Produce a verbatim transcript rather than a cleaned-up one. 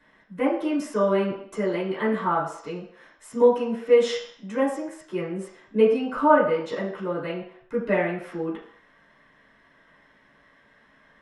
Then came sowing, tilling, and harvesting, smoking fish, dressing skins, making cordage and clothing, preparing food.